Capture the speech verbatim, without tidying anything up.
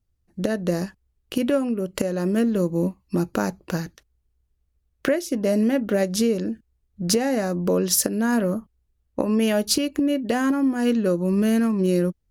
Dada ki dong lutela me lobo mapatpat. President me Brazil, Jair Bolsonaro, omiyo cik ni dano ma ilobo meno myero